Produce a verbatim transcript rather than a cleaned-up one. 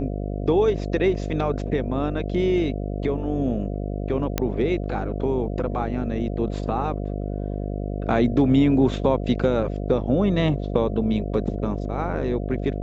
dois, três final de semana que, que eu não que eu não aproveito, cara. Eu tô trabalhando aí todo sábado. Aí domingo só fica, fica ruim, né? Só domingo para descansar. Eu prefiro